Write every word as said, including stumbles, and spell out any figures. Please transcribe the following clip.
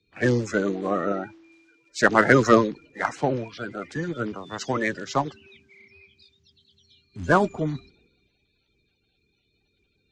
heel veel, uh, zeg maar heel veel ja, vogels en natuur. En dat was gewoon interessant. Welkom